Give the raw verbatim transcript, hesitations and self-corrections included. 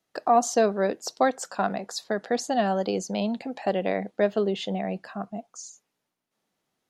also wrote sports comics for Personality's main competitor Revolutionary Comics.